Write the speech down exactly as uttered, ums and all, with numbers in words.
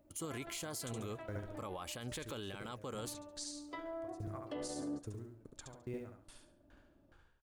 चो रिक्षा संघ प्रवाशांच्या कल्याणा परस